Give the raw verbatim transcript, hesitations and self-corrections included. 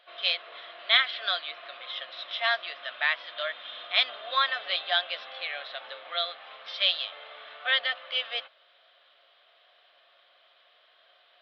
kid, National Youth Commission's Child Youth Ambassador, and one of the youngest heroes of the world, saying, productivity